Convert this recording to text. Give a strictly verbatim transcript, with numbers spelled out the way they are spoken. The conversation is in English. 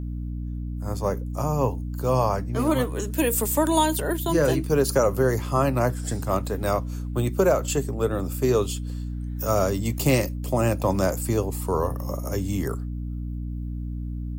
I was like, oh, God. You what, it, put it for fertilizer or something? Yeah, you put it's got a very high nitrogen content. Now, when you put out chicken litter in the fields, uh, you can't plant on that field for a, a year.